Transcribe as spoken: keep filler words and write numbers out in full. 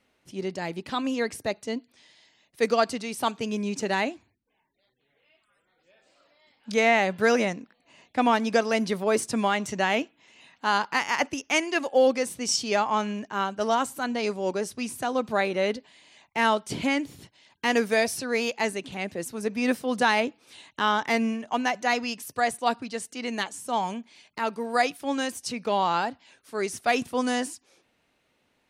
for you today. Have you come here expectant for God to do something in you today? Yeah, brilliant. Come on, you got to lend your voice to mine today. Uh, at the end of August this year, on uh, the last Sunday of August, we celebrated our tenth anniversary as a campus. It was a beautiful day. Uh, and on that day, we expressed, like we just did in that song, our gratefulness to God for his faithfulness,